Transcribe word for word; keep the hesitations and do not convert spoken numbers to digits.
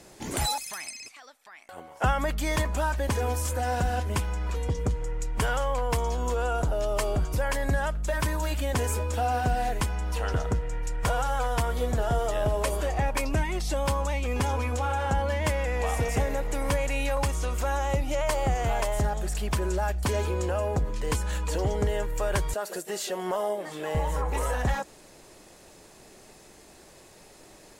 Tell a friend, tell a friend. I'ma get it poppin', don't stop me. No, oh, turning up every weekend is a party. Turn up. Oh, you know. Yeah. It's the Abby Night Show, and you know we wildin'. Wow. So turn up the radio, it's a vibe, yeah. Hot topics, keep it locked, yeah, you know this. Tune in for the tops, cause this your moment. It's a